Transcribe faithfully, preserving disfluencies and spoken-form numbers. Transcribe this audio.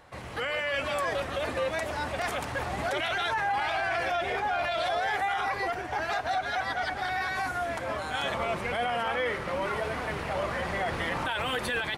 Esta noche la